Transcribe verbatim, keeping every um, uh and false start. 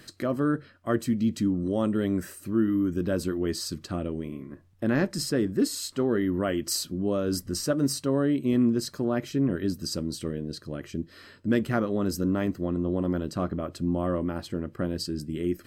discover R two D two wandering through the desert wastes of Tatooine. And I have to say, this story writes was the seventh story in this collection, or is the seventh story in this collection. The Meg Cabot one is the ninth one, and the one I'm going to talk about tomorrow, Master and Apprentice, is the eighth